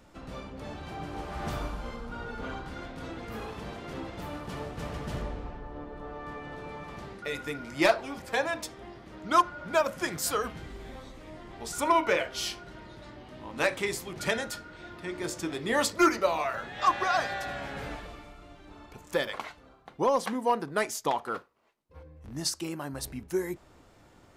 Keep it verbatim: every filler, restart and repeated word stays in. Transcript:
Anything yet, Lieutenant? Nope, not a thing, sir. Well, son of a bitch. Well, in that case, Lieutenant, take us to the nearest nudie bar. All right. Pathetic. Well, let's move on to Night Stalker. In this game, I must be very